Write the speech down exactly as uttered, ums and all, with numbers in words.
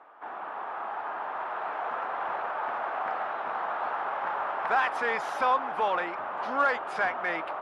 That is some volley. Great technique.